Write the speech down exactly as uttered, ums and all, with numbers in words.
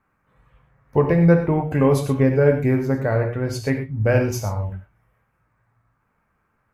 Putting the two close together gives a characteristic bell sound.